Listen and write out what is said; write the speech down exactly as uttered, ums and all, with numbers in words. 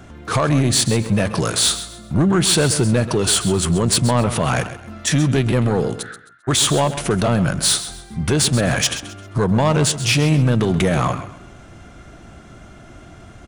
Cartier snake necklace. Rumor says the necklace was once modified. Two big emeralds were swapped for diamonds. This matched her modest Jane Mendel gown.